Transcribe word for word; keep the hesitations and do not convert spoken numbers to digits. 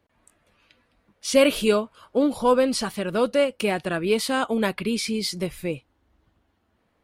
Sergio, un joven sacerdote que atraviesa una crisis de fe.